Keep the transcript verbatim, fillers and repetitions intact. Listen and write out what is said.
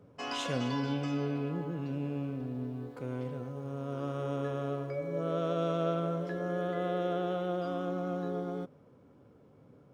Shankara